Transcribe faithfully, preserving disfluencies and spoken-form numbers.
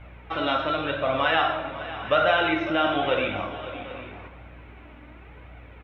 सल्लल्लाहु अलैहि वसल्लम ने फरमाया, बदअल इस्लामु गरीबा,